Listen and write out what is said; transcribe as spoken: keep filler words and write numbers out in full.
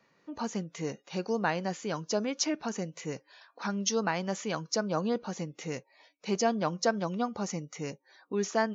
영 퍼센트, 대구 마이너스 영 점 일칠 퍼센트, 광주 마이너스 영 점 영일 퍼센트, 대전 영 점 영영 퍼센트, 울산